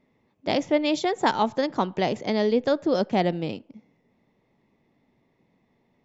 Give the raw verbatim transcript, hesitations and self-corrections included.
the explanations are often complex and a little too academic